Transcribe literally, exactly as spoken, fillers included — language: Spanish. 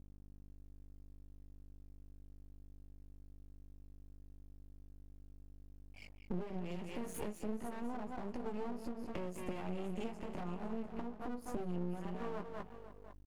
Bien, es, es un trabajo bastante curioso. Este, hay días que trabajo muy poco, sin embargo,